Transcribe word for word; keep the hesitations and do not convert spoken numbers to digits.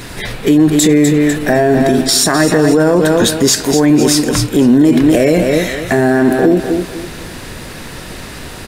into uh, the cyber world, because this coin is in mid-air. Um,